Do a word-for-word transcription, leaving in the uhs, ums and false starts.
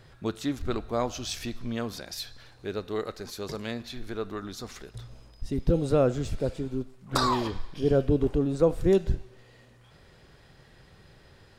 motivo pelo qual justifico minha ausência. Vereador, atenciosamente, vereador Luiz Alfredo. Aceitamos a justificativa do, do vereador doutor Luiz Alfredo.